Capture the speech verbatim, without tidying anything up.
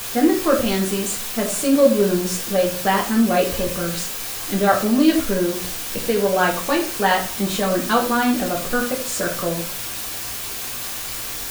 Then the poor pansies have single blooms laid flat on white papers and are only approved if they will lie quite flat and show an outline of a perfect circle.